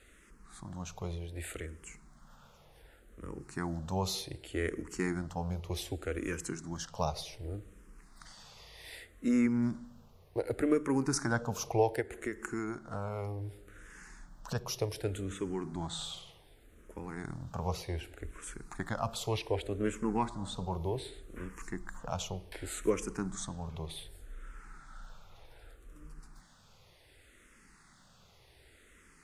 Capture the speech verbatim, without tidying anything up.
São duas coisas diferentes. O que é o doce e que é, o que é eventualmente o açúcar, e estas duas classes. Não é? E a primeira pergunta, se calhar, que eu vos coloco é porque é que, uh, porque é que gostamos tanto do sabor doce? Qual é, para vocês, porque é que, porque é que há pessoas que gostam, mesmo que não gostam do sabor doce, não é? Porque é que acham que se gosta tanto do sabor doce?